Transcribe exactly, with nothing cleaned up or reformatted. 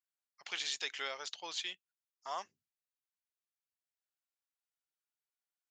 Après, j'hésite avec le R S trois aussi. Hein?